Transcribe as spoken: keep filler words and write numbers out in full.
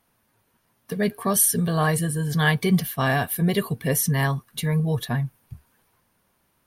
The red cross symbolizes as an identifier for medical personnel during wartime.